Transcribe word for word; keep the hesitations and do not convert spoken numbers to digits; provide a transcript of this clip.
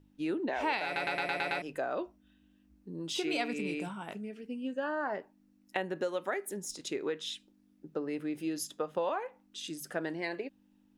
You know hey. about Ego. And give she, me everything you got. Give me everything you got. And the Bill of Rights Institute, which I believe we've used before. She's come in handy.